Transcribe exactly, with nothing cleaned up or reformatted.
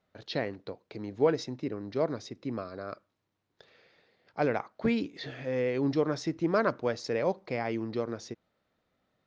per cento che mi vuole sentire un giorno a settimana allora qui, ehm, un giorno a settimana può essere o che hai un giorno a se